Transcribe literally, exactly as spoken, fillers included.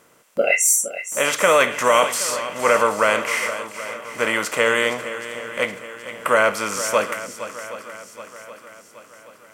Nice, nice. And it just kind of like drops whatever wrench that he was carrying and grabs his like